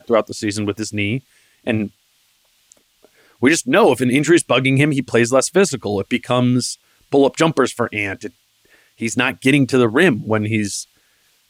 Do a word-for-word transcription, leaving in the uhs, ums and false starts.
throughout the season with his knee. And we just know if an injury is bugging him, he plays less physical. It becomes pull-up jumpers for Ant. It, he's not getting to the rim when he's